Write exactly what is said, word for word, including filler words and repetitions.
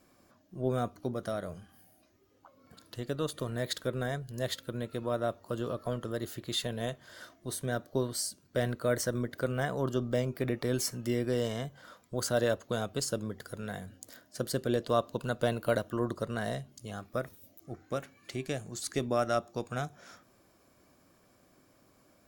वो मैं आपको बता रहा हूँ। ठीक है दोस्तों, नेक्स्ट करना है। नेक्स्ट करने के बाद आपका जो अकाउंट वेरिफिकेशन है उसमें आपको पैन कार्ड सबमिट करना है और जो बैंक के डिटेल्स दिए गए हैं वो सारे आपको यहाँ पे सबमिट करना है। सबसे पहले तो आपको अपना पैन कार्ड अपलोड करना है यहाँ पर ऊपर। ठीक है, उसके बाद आपको अपना